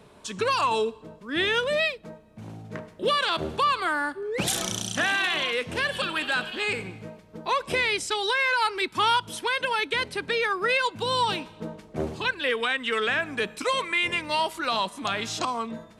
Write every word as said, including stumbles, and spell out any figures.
To grow? Really? What a bummer! Hey, careful with that thing! Okay, so lay it on me, Pops. When do I get to be a real boy? Only when you learn the true meaning of love, my son.